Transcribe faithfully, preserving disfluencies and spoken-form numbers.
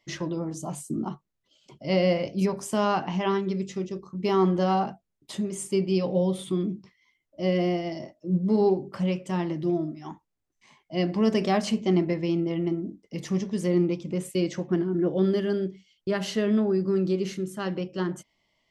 oluyoruz aslında. Ee, yoksa herhangi bir çocuk bir anda tüm istediği olsun, ee, bu karakterle doğmuyor. E, Burada gerçekten ebeveynlerinin e, çocuk üzerindeki desteği çok önemli. Onların yaşlarına uygun gelişimsel beklentileri